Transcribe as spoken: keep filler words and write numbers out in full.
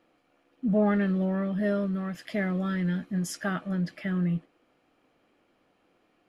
Born in Laurel Hill, North Carolina in Scotland County.